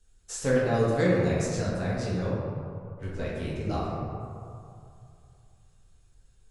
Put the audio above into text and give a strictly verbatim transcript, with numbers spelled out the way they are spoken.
Start out very nice sometimes, you know, replied Katie, laughing.